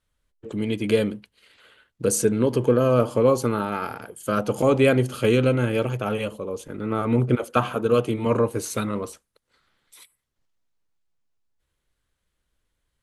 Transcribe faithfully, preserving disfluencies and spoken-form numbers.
كوميونيتي جامد. بس النقطة كلها خلاص، أنا في اعتقادي يعني، في تخيل أنا، هي راحت عليها خلاص يعني. أنا ممكن أفتحها دلوقتي مرة في السنة مثلا.